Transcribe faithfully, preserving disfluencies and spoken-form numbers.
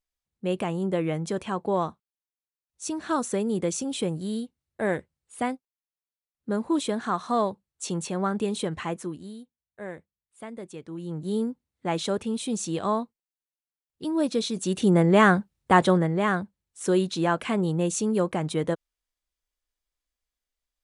没感应的人就跳过。星号随你的心选一、二、三。门户选好后，请前往点选牌组一、二、三的解读影音来收听讯息哦。因为这是集体能量、大众能量，所以只要看你内心有感觉的。